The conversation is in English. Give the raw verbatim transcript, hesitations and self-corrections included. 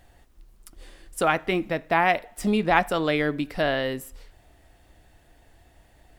So I think that that, to me, that's a layer, because